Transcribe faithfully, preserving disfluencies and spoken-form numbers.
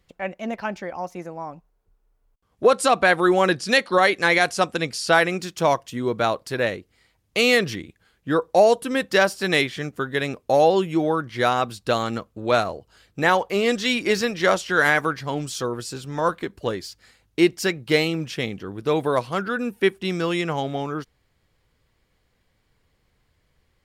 in the country all season long. What's up, everyone? It's Nick Wright, and I got something exciting to talk to you about today. Angie, your ultimate destination for getting all your jobs done well. Now, Angie isn't just your average home services marketplace. It's a game changer with over one hundred fifty million homeowners